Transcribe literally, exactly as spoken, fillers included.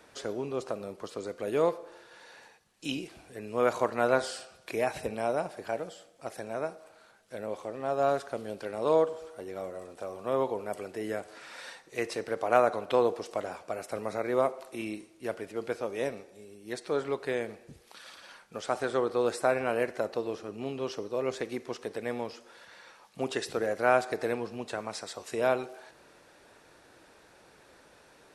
Segundo, estando en puestos de playoff y en nueve jornadas que hace nada, fijaros, hace nada, en nueve jornadas, cambio de entrenador, ha llegado ahora un entrenador nuevo con una plantilla hecha y preparada con todo pues para, para estar más arriba y, y al principio empezó bien y, y esto es lo que nos hace sobre todo estar en alerta a todo el mundo, sobre todo los equipos que tenemos mucha historia detrás, que tenemos mucha masa social.